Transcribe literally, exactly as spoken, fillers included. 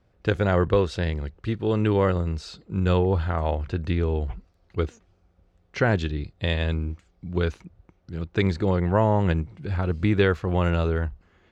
Tiff and I were both saying, like, people in New Orleans know how to deal with tragedy and with, you know, things going wrong and how to be there for one another.